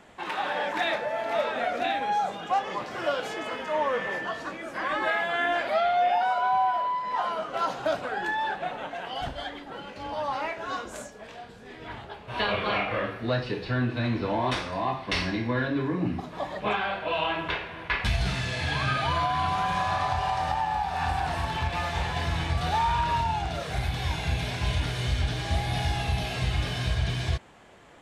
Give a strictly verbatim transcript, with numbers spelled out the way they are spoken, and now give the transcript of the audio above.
But look at her, she's adorable. Let you turn things on or off from anywhere in the room. Clap on.